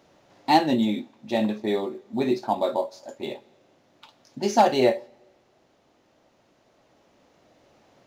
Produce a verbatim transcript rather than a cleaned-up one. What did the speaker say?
and the new gender field with its combo box appear. This idea